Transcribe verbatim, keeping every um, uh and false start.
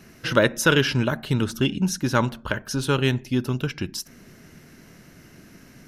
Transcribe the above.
schweizerischen Lackindustrie insgesamt praxisorientiert unterstützt.